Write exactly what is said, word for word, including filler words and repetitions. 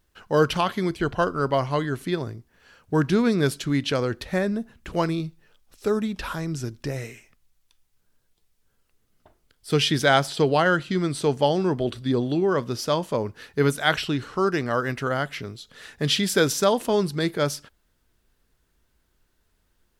or talking with your partner about how you're feeling. We're doing this to each other ten, twenty, thirty times a day. So she's asked, so why are humans so vulnerable to the allure of the cell phone if it's actually hurting our interactions? And she says, cell phones make us